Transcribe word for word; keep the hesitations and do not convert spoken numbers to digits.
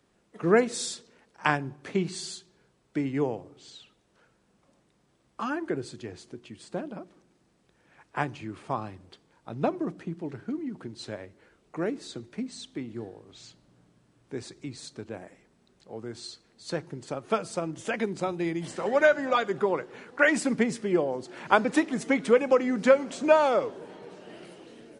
Grace and peace be yours. I'm going to suggest that you stand up and you find a number of people to whom you can say, grace and peace be yours this Easter day, or this second, first Sunday, second Sunday in Easter, or whatever you like to call it. Grace and peace be yours. And particularly speak to anybody you don't know.